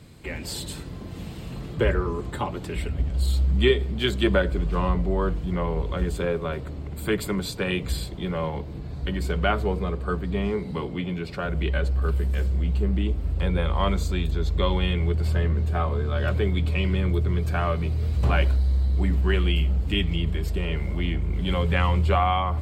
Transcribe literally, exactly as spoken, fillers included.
against better competition, I guess. Get just get back to the drawing board. You know, like I said, like fix the mistakes. You know, like I said, basketball is not a perfect game, but we can just try to be as perfect as we can be. And then honestly, just go in with the same mentality. Like I think we came in with the mentality like we really did need this game. We, you know, down Ja,